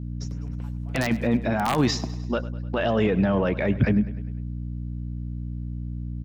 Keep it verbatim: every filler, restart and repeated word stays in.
and I and, and I always let let Elliot know, like I. I